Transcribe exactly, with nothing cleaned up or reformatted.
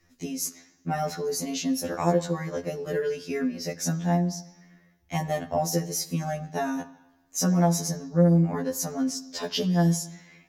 these mild hallucinations that are auditory, like I literally hear music sometimes. And then also this feeling that someone else is in the room or that someone's touching us.